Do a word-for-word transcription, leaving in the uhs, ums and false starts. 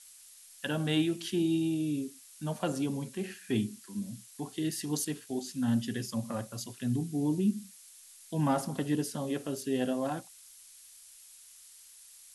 era meio que não fazia muito efeito, né? Porque se você fosse na direção que ela está sofrendo bullying, o máximo que a direção ia fazer era lá